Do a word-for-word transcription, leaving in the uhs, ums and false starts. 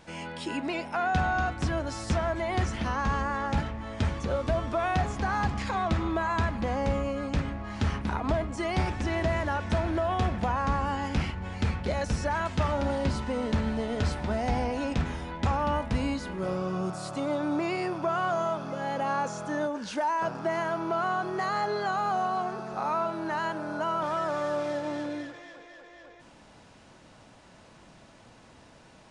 Keep me up till the sun is high, till the birds start calling my name. I'm addicted and I don't know why. Guess I've always been this way. All these roads steer me wrong, but I still drive them all night long, all night long.